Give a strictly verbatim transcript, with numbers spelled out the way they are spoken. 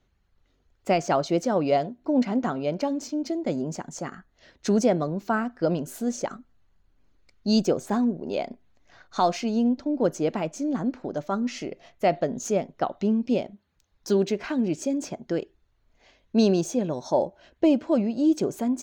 在小学教员共产党员张清真的影响下，逐渐萌发革命思想。一九三五年，郝世英通过结拜金兰谱的方式，在本县搞兵变，组织抗日先遣队。秘密泄露后，被迫于一九三七